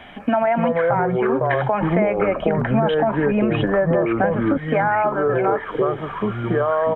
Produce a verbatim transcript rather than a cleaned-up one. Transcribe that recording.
Não é muito fácil, consegue aquilo que nós conseguimos da, da segurança social, da nossa